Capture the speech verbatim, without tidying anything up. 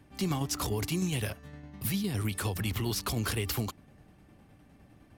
die mal zu koordinieren. Wie Recovery Plus konkret funktioniert,